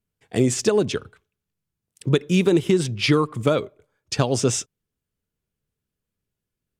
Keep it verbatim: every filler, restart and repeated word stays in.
And he's still a jerk. But even his jerk vote tells us